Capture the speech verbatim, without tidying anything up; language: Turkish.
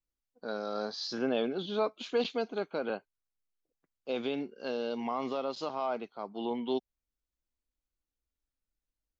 Ee, sizin eviniz yüz altmış beş metrekare. Evin e, manzarası harika. Bulunduğu